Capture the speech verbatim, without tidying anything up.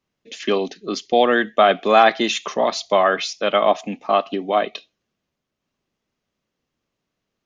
midfield is bordered by blackish crossbars that are often partly white.